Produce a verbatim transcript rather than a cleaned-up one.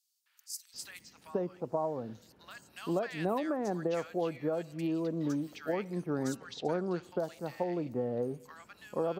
states the following. States the following. Let no, Let man, no man therefore judge you in meat or in drink or in respect to holy day or of